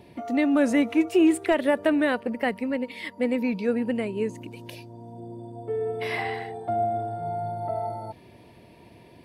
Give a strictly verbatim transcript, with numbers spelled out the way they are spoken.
इतने मजे की चीज कर रहा था, मैं आपको दिखाती हूँ। मैंने मैंने वीडियो भी बनाई है उसकी, देखिए।